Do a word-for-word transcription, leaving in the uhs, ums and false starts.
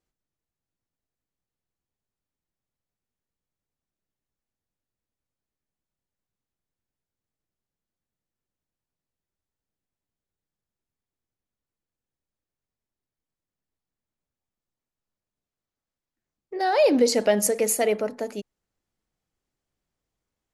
No, io invece penso che sarei portati.